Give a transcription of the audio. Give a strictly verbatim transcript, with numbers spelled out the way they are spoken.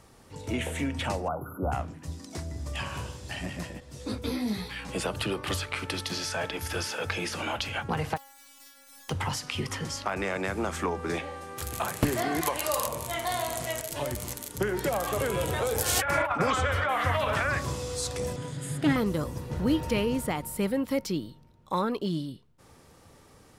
a future wife, yeah. It's up to the prosecutors to decide if there's a case or not here. What if I the prosecutors? I need I need floor, buddy. Scandal. Weekdays at seven thirty on E!